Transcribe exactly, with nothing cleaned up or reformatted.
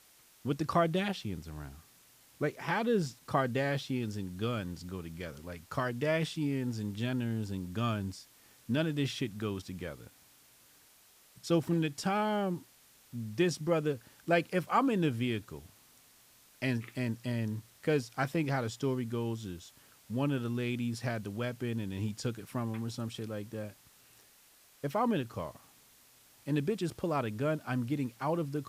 with the Kardashians around. Like, how does Kardashians and guns go together? Like, Kardashians and Jenners and guns, none of this shit goes together. So from the time this brother, like, if I'm in the vehicle and, and, and, because I think how the story goes is one of the ladies had the weapon and then he took it from him or some shit like that. If I'm in a car and the bitches pull out a gun, I'm getting out of the